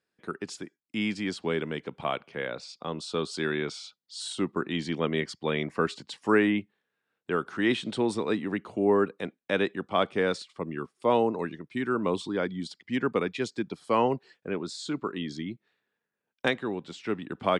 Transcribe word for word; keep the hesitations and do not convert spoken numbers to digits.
It's the easiest way to make a podcast. I'm so serious. Super easy. Let me explain. First, it's free. There are creation tools that let you record and edit your podcast from your phone or your computer. Mostly I'd use the computer, but I just did the phone, and it was super easy. Anchor will distribute your podcast